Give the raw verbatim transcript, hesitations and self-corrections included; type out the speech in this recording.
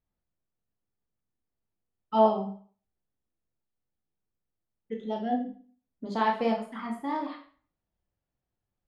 آه. زيت لبن؟ مش عارفاها بس حاسّاها ح